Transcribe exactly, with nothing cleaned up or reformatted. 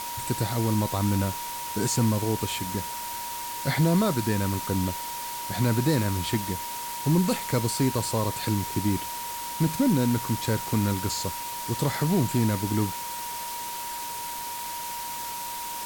افتتح أول مطعم لنا باسم مضغوط الشقة. احنا ما بدينا من قمة، احنا بدينا من شقة، ومن ضحكة بسيطة صارت حلم كبير. نتمنى انكم تشاركونا القصة وترحبون فينا بقلوب